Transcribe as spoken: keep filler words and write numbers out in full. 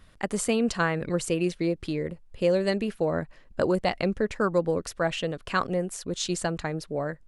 At the same time, Mercedes reappeared, paler than before, but with that imperturbable expression of countenance which she sometimes wore.